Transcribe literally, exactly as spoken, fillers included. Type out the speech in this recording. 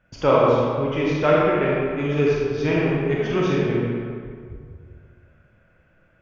Stars, which is type ten, uses Xenu exclusively.